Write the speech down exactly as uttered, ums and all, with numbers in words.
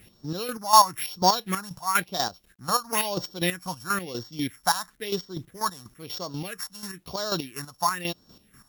NerdWallet's Smart Money Podcast. NerdWallet's financial journalists use fact-based reporting for some much-needed clarity in the finance.